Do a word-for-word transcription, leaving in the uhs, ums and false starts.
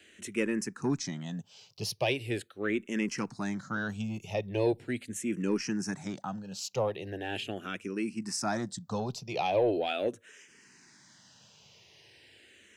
to get into coaching. And despite his great N H L playing career, he had no preconceived notions that, hey, I'm going to start in the National Hockey League. He decided to go to the Iowa Wild.